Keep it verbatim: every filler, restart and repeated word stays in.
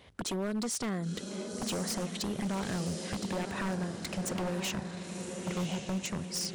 but you will understand that your safety and our own have to be our paramount consideration, and we have no choice.